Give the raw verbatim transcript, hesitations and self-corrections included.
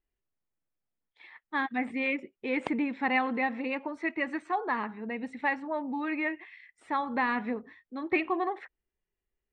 Ah, mas esse, esse de farelo de aveia com certeza é saudável. Daí você faz um hambúrguer saudável. Não tem como não.